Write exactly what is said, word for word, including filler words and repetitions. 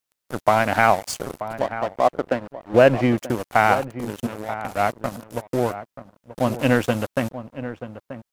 You're buying a house, or buying a house, lots of things led you to a path. There's no walking back from it before one enters into things. One enters into things.